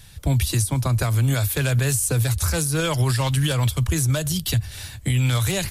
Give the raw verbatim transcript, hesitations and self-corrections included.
Pompiers sont intervenus à Fellabès vers treize heures aujourd'hui à l'entreprise Madic. Une réaction